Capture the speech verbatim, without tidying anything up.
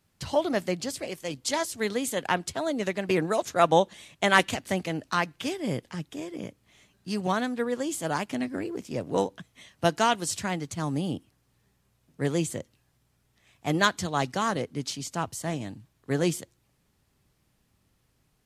told them if they just if they just release it, I'm telling you, they're going to be in real trouble. And I kept thinking, I get it. I get it. You want them to release it. I can agree with you. Well, but God was trying to tell me, release it. And not till I got it did she stop saying, release it.